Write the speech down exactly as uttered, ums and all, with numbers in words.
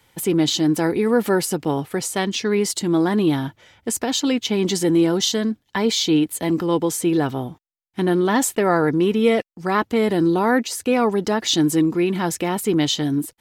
Emissions are irreversible for centuries to millennia, especially changes in the ocean, ice sheets, and global sea level. And unless there are immediate, rapid, and large-scale reductions in greenhouse gas emissions,